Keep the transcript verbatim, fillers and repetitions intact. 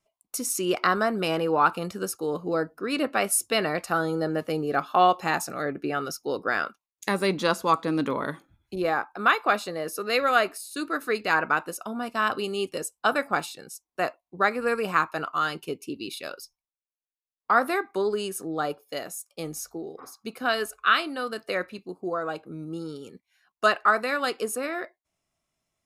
to see Emma and Manny walk into the school, who are greeted by Spinner telling them that they need a hall pass in order to be on the school ground. As they just walked in the door. Yeah. My question is, so they were like super freaked out about this. Oh my God, we need this. Other questions that regularly happen on kid T V shows. Are there bullies like this in schools? Because I know that there are people who are like mean, but are there like, is there